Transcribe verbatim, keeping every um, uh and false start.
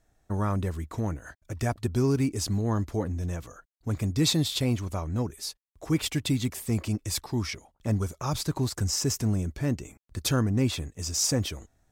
around every corner, adaptability is more important than ever. When conditions change without notice, quick strategic thinking is crucial. And with obstacles consistently impending, determination is essential.